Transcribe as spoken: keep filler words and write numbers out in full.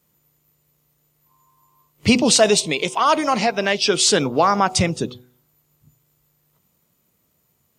People say this to me, if I do not have the nature of sin, why am I tempted?